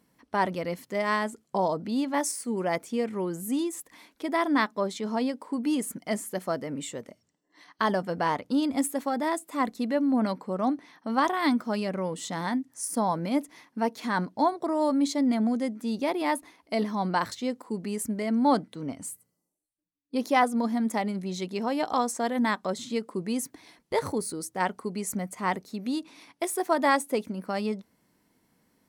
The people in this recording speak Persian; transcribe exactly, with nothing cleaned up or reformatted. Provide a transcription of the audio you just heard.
برگرفته از آبی و صورتی روزی است که در نقاشی‌های کوبیسم استفاده می‌شده. علاوه بر این استفاده از ترکیب مونوکروم و رنگ‌های روشن، صامت و کم عمق رو میشه نمود دیگری از الهام بخشی کوبیسم به مد دونست. یکی از مهمترین ویژگی‌های آثار نقاشی کوبیسم به خصوص در کوبیسم ترکیبی استفاده از تکنیک‌های